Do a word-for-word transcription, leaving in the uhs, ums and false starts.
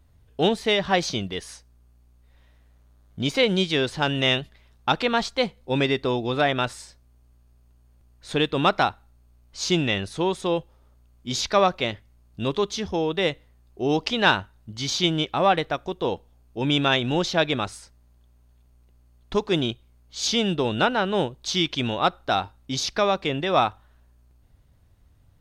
音声配信です。にせんにじゅうさんねん明けましておめでとうございます。それとまた新年早々、石川県能登地方で大きな地震に遭われたことをお見舞い申し上げます。特に震度ななの地域もあった石川県では、